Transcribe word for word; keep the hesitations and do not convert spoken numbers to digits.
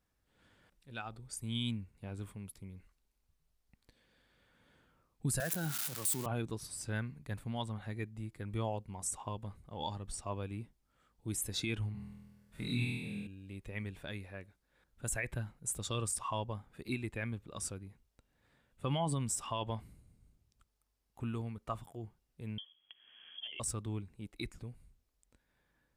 اللي قعدوا سنين يعزفوا المسلمين. وساعتها الرسول عليه الصلاة والسلام كان في معظم الحاجات دي كان بيقعد مع الصحابة او اقرب الصحابة ليه ويستشيرهم في ايه اللي يتعمل في اي حاجة. فساعتها استشار الصحابة في ايه اللي يتعمل في الأسرة دي. فمعظم الصحابة كلهم اتفقوا ان الأسرة دول يتقتلوا